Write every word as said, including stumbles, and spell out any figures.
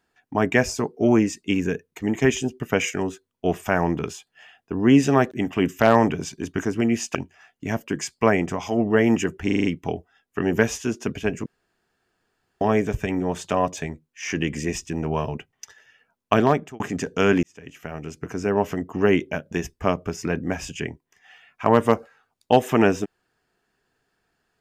My guests are always either communications professionals or founders. The reason I include founders is because when you start, you have to explain to a whole range of people, from investors to potential, why the thing you're starting should exist in the world. I like talking to early stage founders because they're often great at this purpose-led messaging. However, often as